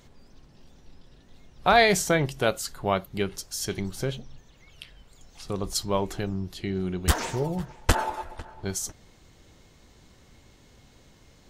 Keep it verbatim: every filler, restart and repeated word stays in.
I think that's quite good sitting position. So let's weld him to the big shore. This